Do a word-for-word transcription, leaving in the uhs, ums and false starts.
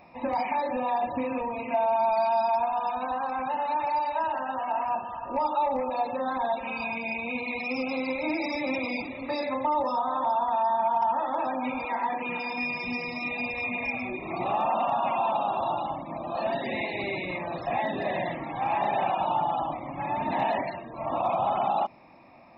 تحلى في الولاء وأولداني من موالي علي.